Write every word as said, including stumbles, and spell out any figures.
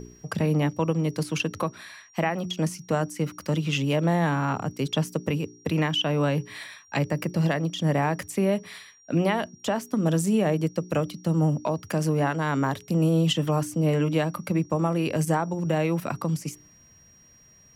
Ukrajine a podobne. To sú všetko hraničné situácie, v ktorých žijeme a, a tie často pri, prinášajú aj, aj takéto hraničné reakcie. Mňa často mrzí a ide to proti tomu odkazu Jana a Martiny, že vlastne ľudia ako keby pomaly zabúdajú, v akom si